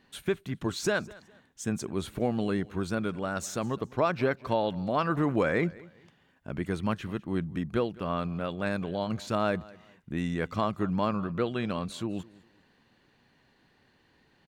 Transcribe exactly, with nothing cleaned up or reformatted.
fifty percent since it was formally presented last summer. The project, called Monitor Way, uh, because much of it would be built on uh, land alongside the uh, Concord Monitor building on Sewell's